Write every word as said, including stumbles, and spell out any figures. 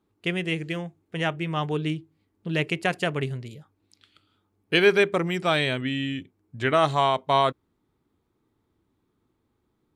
ਕਿਵੇਂ ਦੇਖਦੇ ਹੋ ਪੰਜਾਬੀ ਮਾਂ ਬੋਲੀ ਨੂੰ ਲੈ ਕੇ ਚਰਚਾ ਬੜੀ ਹੁੰਦੀ ਆ? ਇਹਦੇ 'ਤੇ ਪਰਮੀਤ ਆਏ ਆ ਵੀ ਜਿਹੜਾ ਆਹ ਆਪਾਂ